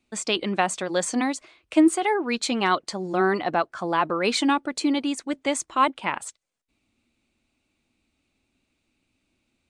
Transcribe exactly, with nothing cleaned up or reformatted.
estate investor listeners, consider reaching out to learn about collaboration opportunities with this podcast.